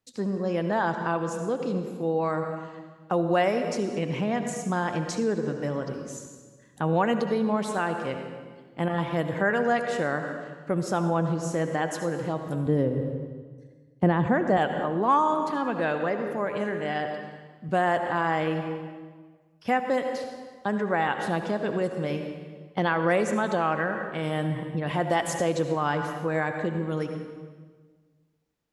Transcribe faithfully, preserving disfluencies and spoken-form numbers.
Interestingly enough, I was looking for a way to enhance my intuitive abilities. I wanted to be more psychic, and I had heard a lecture from someone who said that's what it helped them do. And I heard that a long time ago, way before internet, but I kept it under wraps, and I kept it with me. And I raised my daughter and, you know, had that stage of life where I couldn't really